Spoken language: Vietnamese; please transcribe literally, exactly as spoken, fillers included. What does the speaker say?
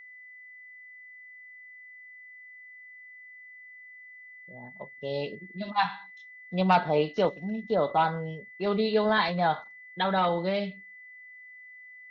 Dạ, ok. Nhưng mà nhưng mà thấy kiểu cũng kiểu toàn yêu đi yêu lại nhờ, đau đầu ghê.